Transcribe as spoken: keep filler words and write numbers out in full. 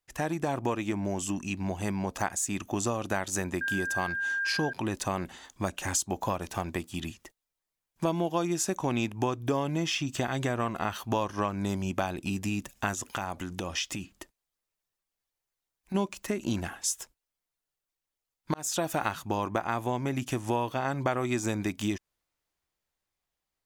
تری درباره موضوعی مهم و تأثیرگذار در زندگیتان، شغلتان و کسب و کارتان بگیرید و مقایسه کنید با دانشی که اگر آن اخبار را نمی بلعیدید از قبل داشتید. نکته این است: مصرف اخبار به عواملی که واقعاً برای زندگی